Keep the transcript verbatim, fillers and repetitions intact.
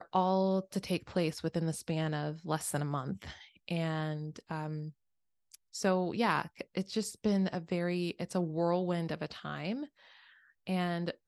all to take place within the span of less than a month. And um, so, yeah, it's just been a very, it's a whirlwind of a time. And